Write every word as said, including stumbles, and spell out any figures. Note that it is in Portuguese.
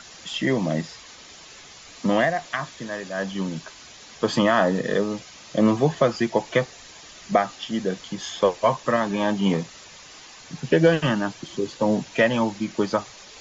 existiu, mas não era a finalidade única. Tipo assim, ah, eu, eu não vou fazer qualquer batida aqui só pra ganhar dinheiro. Porque ganha, né? As pessoas tão, querem ouvir coisa